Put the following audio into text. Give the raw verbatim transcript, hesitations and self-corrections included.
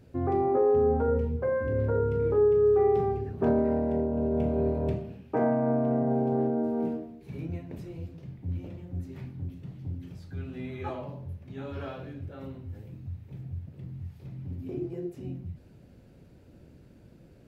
Ingenting, ingenting skulle jag göra utan dig. Ingenting.